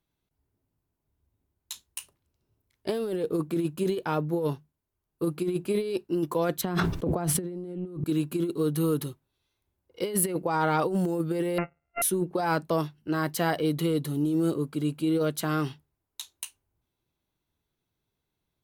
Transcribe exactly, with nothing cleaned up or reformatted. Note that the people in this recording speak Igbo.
E nwere okirikiri abụọ, okirikiri nke ọcha tụkwasịrị n'elu okirikiri odo odo. Eze kwara ụmụ obere sụkwé atọ na-acha edo edo n'ime okirikiri ọcha ahụ.